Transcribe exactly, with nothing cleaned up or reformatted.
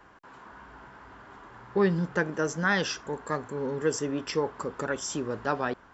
Ой, ну тогда знаешь, как грузовичок красиво, давай.